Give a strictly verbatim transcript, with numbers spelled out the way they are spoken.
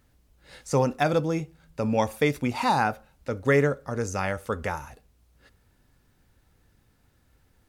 So inevitably, the more faith we have, the greater our desire for God.